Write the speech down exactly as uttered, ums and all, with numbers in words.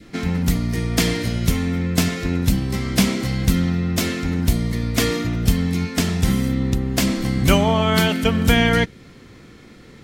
North America.